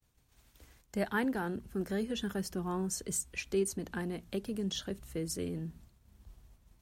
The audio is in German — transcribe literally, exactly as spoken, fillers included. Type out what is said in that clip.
Der Eingang von griechischen Restaurants ist stets mit einer eckigen Schrift versehen.